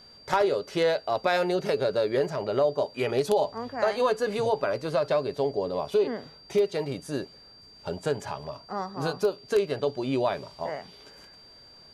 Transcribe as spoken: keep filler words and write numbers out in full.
它有贴呃 BioNTech 的原厂的 logo 也没错。Okay. 那因为这批货本来就是要交给中国的嘛，所以贴简体字很正常嘛。嗯，这这这一点都不意外嘛。哦。对。